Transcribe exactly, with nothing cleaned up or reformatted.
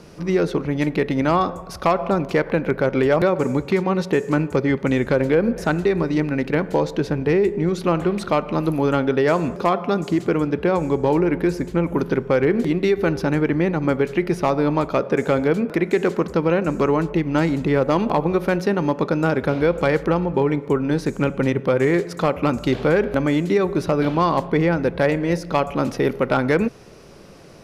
உறுதியாக சொல்கிறீங்கன்னு கேட்டிங்கன்னா ஸ்காட்லாந்து கேப்டன் இருக்கார் இல்லையா, அவர் முக்கியமான ஸ்டேட்மெண்ட் பதிவு பண்ணியிருக்காருங்க. சண்டே மதியம் நினைக்கிறேன், பாஸ்ட் சண்டே நியூசிலாண்டும் ஸ்காட்லாந்தும் மோதுறாங்க இல்லையா, ஸ்காட்லாந்து கீப்பர் வந்துட்டு அவங்க பவுலருக்கு சிக்னல் கொடுத்திருப்பாரு. இந்திய ஃபேன்ஸ் அனைவருமே நம்ம வெற்றிக்கு சாதகமாக காத்திருக்காங்க. கிரிக்கெட்டை பொறுத்தவரை நம்பர் ஒன் டீம்னா இந்தியா தான், அவங்க ஃபேன்ஸே நம்ம பக்கம் தான் இருக்காங்க, பயப்படாம பவுலிங் போடுன்னு சிக்னல் பண்ணியிருப்பாரு ஸ்காட்லாந்து கீப்பர். நம்ம இந்தியாவுக்கு சாதகமாக அப்பயே அந்த டைமே ஸ்காட்லாந்து செயல்பட்டாங்க.